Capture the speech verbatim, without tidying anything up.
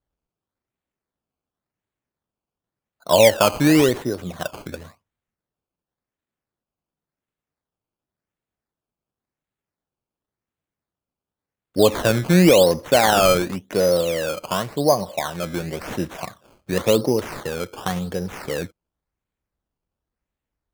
哦，法律夜市有什么好吃的吗？我曾经有在一个好像是万华那边的市场，也喝过蛇汤跟蛇